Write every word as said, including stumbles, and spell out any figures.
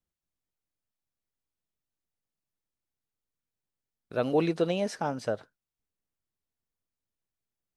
रंगोली तो नहीं है इसका आंसर?